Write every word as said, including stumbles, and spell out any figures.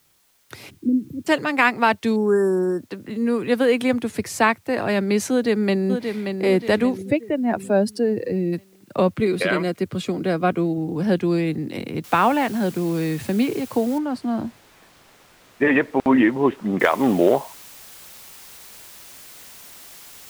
Men fortæl mig engang, var du, øh, nu, jeg ved ikke lige, om du fik sagt det, og jeg missede det, men, det, men øh, da du fik den her første øh, oplevelse, ja. den her depression der, var du, havde du en, et bagland, havde du øh, familie, kone og sådan noget? Ja, jeg boede hjemme hos min gamle mor.